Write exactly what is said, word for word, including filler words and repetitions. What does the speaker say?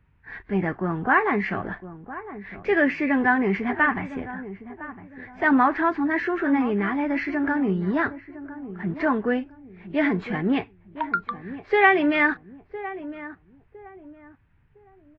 背得滚瓜烂熟了。这个市政纲领是他爸爸写的，像毛超从他叔叔那里拿来的市政纲领一样，很正规，也很全面。虽然里面虽然里面虽然里面